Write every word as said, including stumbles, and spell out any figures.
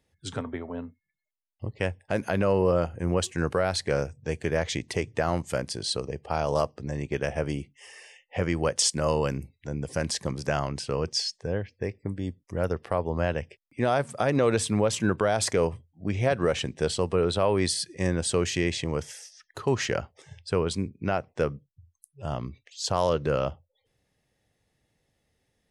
is going to be a win. Okay. I, I know uh, in western Nebraska, they could actually take down fences. So they pile up and then you get a heavy, heavy wet snow and then the fence comes down. So it's there. They can be rather problematic. You know, I've I noticed in western Nebraska, we had Russian thistle, but it was always in association with kochia. So it was not the um, solid uh,